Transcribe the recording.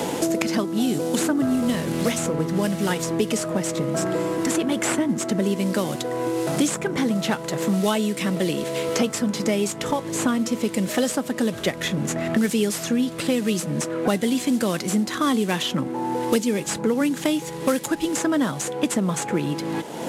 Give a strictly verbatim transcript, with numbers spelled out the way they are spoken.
that could help you or someone you know wrestle with one of life's biggest questions. Does it make sense to believe in God? This compelling chapter from Why You Can Believe takes on today's top scientific and philosophical objections and reveals three clear reasons why belief in God is entirely rational. Whether you're exploring faith or equipping someone else, it's a must-read.